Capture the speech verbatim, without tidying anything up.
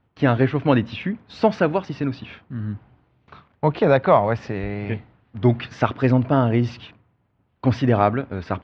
qu'il y a un réchauffement des tissus sans savoir si c'est nocif. Mmh. Ok, d'accord, ouais, c'est... Okay. Donc ça ne représente pas un risque considérable, euh, ça